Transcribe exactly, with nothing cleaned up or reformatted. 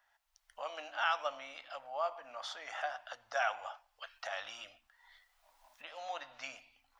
ومن أعظم أبواب النصيحة الدعوة والتعليم لأمور الدين